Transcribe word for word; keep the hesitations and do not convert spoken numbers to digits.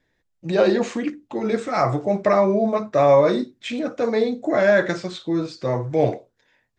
E aí eu fui, olhei e falei, ah, vou comprar uma tal. Aí tinha também cueca, essas coisas tal. Bom.